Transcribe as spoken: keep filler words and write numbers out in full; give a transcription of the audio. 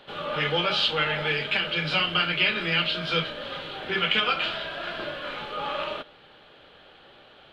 Ray Wallace wearing the captain's armband again in the absence of Lee McCulloch.